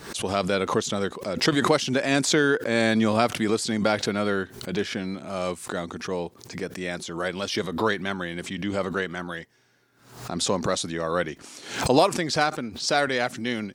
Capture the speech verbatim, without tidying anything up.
So we'll have that, of course, another uh, trivia question to answer, and you'll have to be listening back to another edition of Ground Control to get the answer right, unless you have a great memory. And if you do have a great memory, I'm so impressed with you already. A lot of things happened Saturday afternoon